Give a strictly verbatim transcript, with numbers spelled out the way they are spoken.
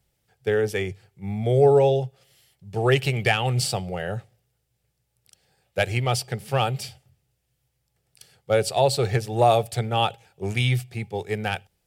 There is a moral breaking down somewhere that he must confront, but it's also his love to not leave people in that